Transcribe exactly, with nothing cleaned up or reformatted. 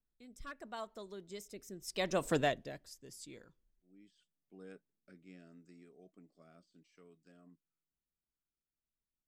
And talk about the logistics and schedule for that Dex this year. We split, again, the open class and showed them